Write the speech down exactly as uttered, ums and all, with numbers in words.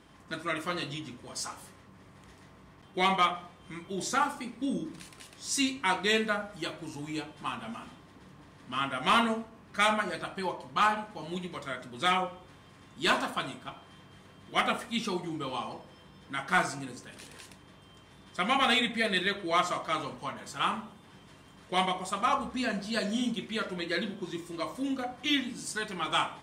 na tunalifanya jiji kuwa safi, kwamba usafi huu si agenda ya kuzuia maandamano. Maandamano kama yatapewa kibali kwa mujibu wa taratibu zao yatafanyika, watafikisha ujumbe wao na kazi nyingine zitaendelea. Sambamba na hili pia niendelee kuwaasa wakazi wa mkoa wa Dar es Salaam kwamba kwa sababu pia njia nyingi pia tumejaribu kuzifunga funga ili zisilete madhara,